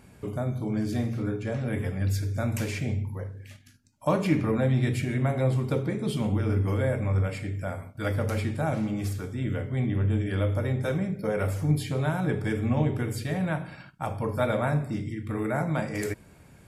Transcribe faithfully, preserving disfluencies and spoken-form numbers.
Soltanto un esempio del genere che è nel settantacinque. Oggi i problemi che ci rimangono sul tappeto sono quelli del governo della città, della capacità amministrativa, quindi voglio dire l'apparentamento era funzionale per noi, per Siena, a portare avanti il programma e